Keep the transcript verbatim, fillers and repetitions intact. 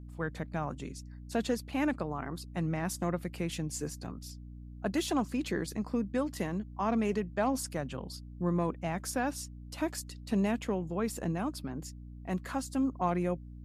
software technologies, such as panic alarms and mass notification systems. Additional features include built-in automated bell schedules, remote access, text-to-natural voice announcements, and custom audio